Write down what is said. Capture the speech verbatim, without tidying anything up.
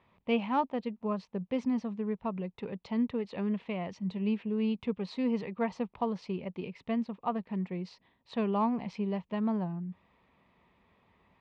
They held that it was the business of the Republic to attend to its own affairs and to leave Louis to pursue his aggressive policy at the expense of other countries, so long as he left them alone.